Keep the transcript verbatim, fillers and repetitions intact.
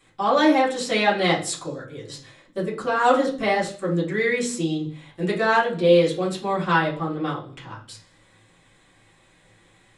All I have to say on that score is that the cloud has passed from the dreary scene, and the God of day is once more high upon the mountaintops.